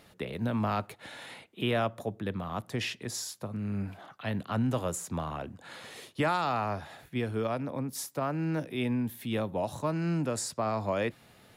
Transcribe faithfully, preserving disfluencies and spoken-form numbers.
Dänemark eher problematisch ist, dann ein anderes Mal. Ja, wir hören uns dann in vier Wochen. Das war heute